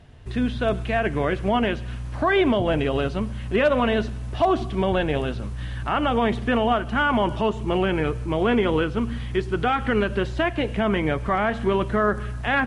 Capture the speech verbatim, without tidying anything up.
Two subcategories. One is premillennialism. The other one is postmillennialism. I'm not going to spend a lot of time on postmillennialism. It's the doctrine that the second coming of Christ will occur after